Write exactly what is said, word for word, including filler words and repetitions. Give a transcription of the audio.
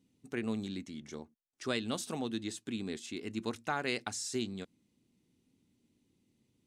in ogni litigio, cioè il nostro modo di esprimerci e di portare a segno